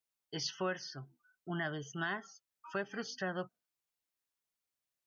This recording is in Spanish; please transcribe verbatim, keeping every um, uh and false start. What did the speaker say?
esfuerzo, una vez más, fue frustrado